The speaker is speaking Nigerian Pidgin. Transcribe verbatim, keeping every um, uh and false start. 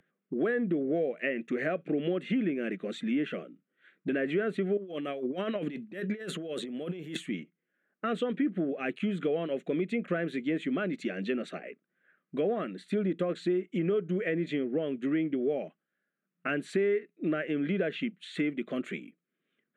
when the war ends to help promote healing and reconciliation. The Nigerian Civil War now one of the deadliest wars in modern history, and some people accuse Gowon of committing crimes against humanity and genocide. Gowon still dey talk say he no do anything wrong during the war and say na him leadership save the country.